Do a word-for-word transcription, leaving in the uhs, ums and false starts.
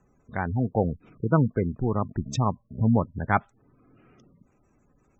การฮ่องกงจะต้องเป็นผู้รับผิดชอบทั้งหมดนะครับ